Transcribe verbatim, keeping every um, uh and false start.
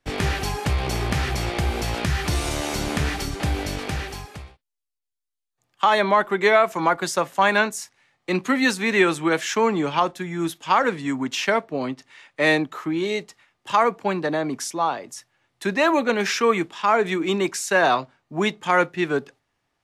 Hi, I'm Mark Reguera from Microsoft Finance. In previous videos, we have shown you how to use PowerView with SharePoint and create PowerPoint dynamic slides. Today, we're going to show you PowerView in Excel with PowerPivot.